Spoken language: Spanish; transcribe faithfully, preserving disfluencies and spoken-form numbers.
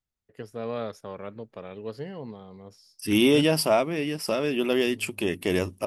¿Que estabas ahorrando para algo así o nada más? Sí, ¿Ya? ella sabe, ella sabe. Yo le había dicho Mm, que quería